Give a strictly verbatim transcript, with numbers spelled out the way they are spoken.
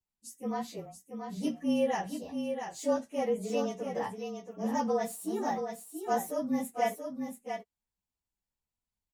машины, гибкая иерархия, четкое разделение труда. Нужна была сила, способная способная